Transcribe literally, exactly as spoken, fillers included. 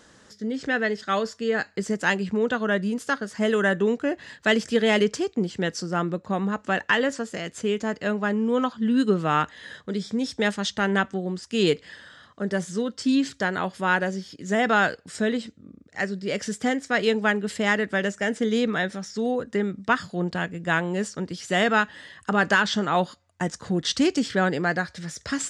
Nicht mehr, wenn ich rausgehe, ist jetzt eigentlich Montag oder Dienstag, ist hell oder dunkel, weil ich die Realitäten nicht mehr zusammenbekommen habe, weil alles, was er erzählt hat, irgendwann nur noch Lüge war und ich nicht mehr verstanden habe, worum es geht. Und das so tief dann auch war, dass ich selber völlig, also die Existenz war irgendwann gefährdet, weil das ganze Leben einfach so den Bach runtergegangen ist und ich selber aber da schon auch als Coach tätig war und immer dachte, was passt